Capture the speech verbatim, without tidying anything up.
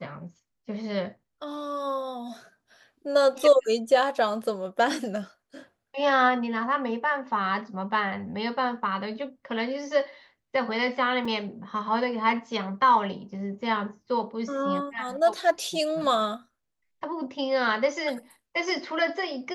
这样子，就是哦，那作为家长怎么办呢？对呀，你拿他没办法怎么办？没有办法的，就可能就是再回到家里面好好的给他讲道理，就是这样子做不行，那样啊，那子做不他听行。吗？他不听啊，但是但是除了这一个